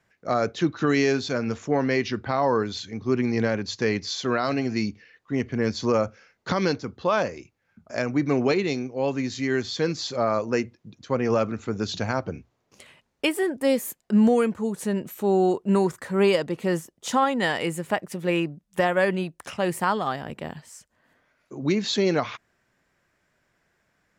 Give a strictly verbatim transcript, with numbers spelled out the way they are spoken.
uh, two Koreas and the four major powers, including the United States, surrounding the Korean Peninsula come into play. And we've been waiting all these years since uh, late twenty eleven for this to happen. Isn't this more important for North Korea because China is effectively their only close ally, I guess? We've seen a